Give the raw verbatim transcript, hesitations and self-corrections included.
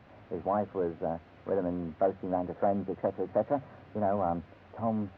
his wife was uh, with him and boasting around to friends, et cetera, et cetera. You know, um, Tom